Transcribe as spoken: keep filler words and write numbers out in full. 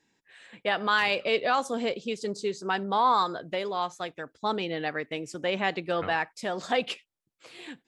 Yeah, my it also hit Houston too. So my mom, they lost like their plumbing and everything. So they had to go oh. back to like